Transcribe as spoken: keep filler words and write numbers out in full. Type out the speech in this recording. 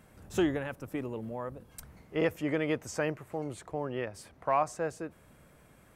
So you're going to have to feed a little more of it? If you're going to get the same performance as corn, yes. Process it,